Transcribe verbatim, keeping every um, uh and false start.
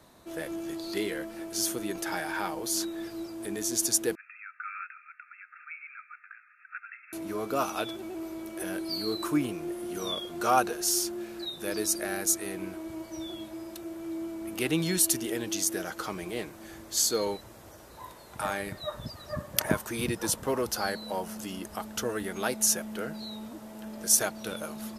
That there, this is for the entire house, and this is to step into your god, uh, your queen, your goddess. That is as in getting used to the energies that are coming in. So I have created this prototype of the Arcturian light scepter, the scepter of